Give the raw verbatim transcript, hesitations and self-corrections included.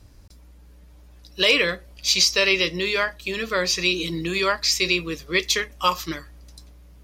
Later, she studied at New York University in New York City with Richard Offner.